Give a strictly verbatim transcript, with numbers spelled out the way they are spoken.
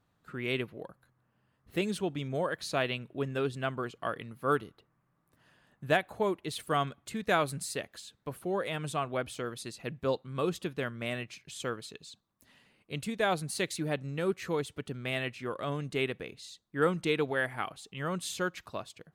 creative work. Things will be more exciting when those numbers are inverted. That quote is from two thousand six, before Amazon Web Services had built most of their managed services. In two thousand six, you had no choice but to manage your own database, your own data warehouse, and your own search cluster.